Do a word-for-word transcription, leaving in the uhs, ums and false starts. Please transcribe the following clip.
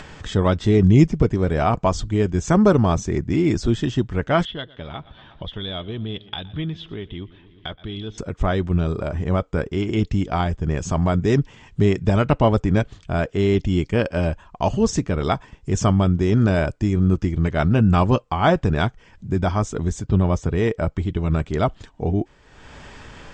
රජයේ නීතිපතිවරයා පසුගිය දෙසැම්බර් මාසයේදී සුවිශේෂී ප්‍රකාශයක් කළා ඔස්ට්‍රේලියාවේ මේ ඇඩ්මිනිස්ට්‍රේටිව් අපීල්ස් ට්‍රයිබුනල් එවත් ඒ ඒ ටී ආයතනය සම්බන්ධයෙන් මේ දැනට පවතින ඒ ඒ ටී එක අහෝසි කරලා ඒ සම්බන්ධයෙන් තීරණ තීරණ ගන්න නව ආයතනයක් දෙදහස් විසිතුන වසරේ පිහිටවන කියලා ඔහු